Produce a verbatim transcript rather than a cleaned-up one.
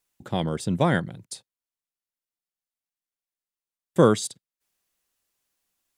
commerce environment. First,